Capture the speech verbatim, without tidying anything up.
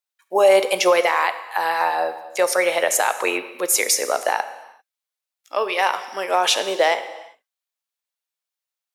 would enjoy that, uh, feel free to hit us up. We would seriously love that. Oh, yeah. Oh, my gosh, any day.